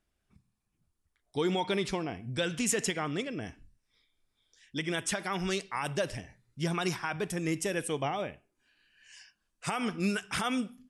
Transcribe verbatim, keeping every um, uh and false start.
کوئی موقع نہیں چھوڑنا ہے. غلطی سے اچھے کام نہیں کرنا ہے, لیکن اچھا کام ہماری عادت ہے, یہ ہماری ہیبٹ ہے, نیچر ہے, سوبھاؤ ہے. ہم ہم